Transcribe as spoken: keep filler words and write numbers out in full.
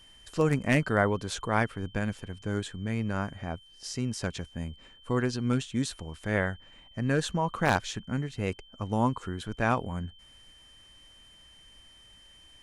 Floating anchor I will describe for the benefit of those who may not have seen such a thing, for it is a most useful affair, and no small craft should undertake a long cruise without one.